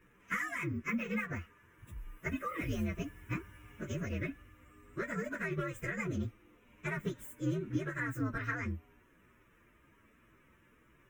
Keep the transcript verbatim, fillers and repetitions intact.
Awan, Anda kenapa? Tapi kok udah diangkat ya? Hah? Oke, whatever. Lo takutnya bakal dibawa istirahat ini? Karena fix, ini dia bakal langsung oper halan.